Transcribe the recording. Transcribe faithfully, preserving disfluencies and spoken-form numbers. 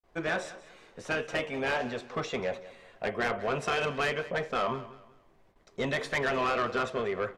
do this, instead of taking that and just pushing it, I grab one side of the blade with my thumb, index finger on the lateral adjustment lever,